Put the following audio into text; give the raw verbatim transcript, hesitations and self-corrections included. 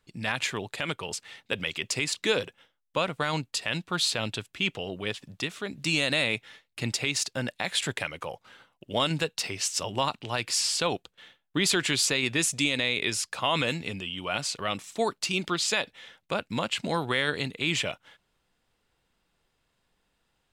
natural chemicals that make it taste good, but around ten percent of people with different D N A can taste an extra chemical, one that tastes a lot like soap. Researchers say this D N A is common in the U S, around fourteen percent, but much more rare in Asia.